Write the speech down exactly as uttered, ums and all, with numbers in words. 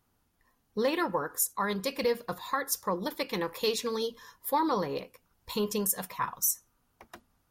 Later works are indicative of Hart's prolific and occasionally formulaic paintings of cows.